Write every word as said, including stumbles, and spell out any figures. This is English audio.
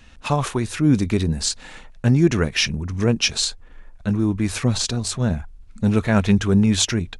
Halfway through the giddiness, a new direction would wrench us, and we would be thrust elsewhere, and look out into a new street.